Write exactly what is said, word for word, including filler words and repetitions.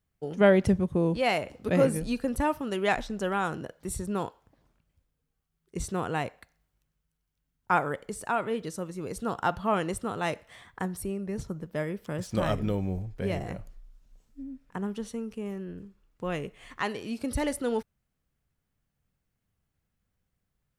Very typical. Yeah, because behavior. You can tell from the reactions around that this is not, it's not like, outra- it's outrageous, obviously, but it's not abhorrent. It's not like, I'm seeing this for the very first it's time. It's not abnormal behavior. Yeah. And I'm just thinking, boy. And you can tell it's normal